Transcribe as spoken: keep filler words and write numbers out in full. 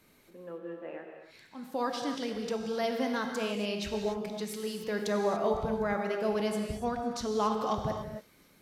even know they're there. Unfortunately, we don't live in that day and age where one can just leave their door open wherever they go. It is important to lock up at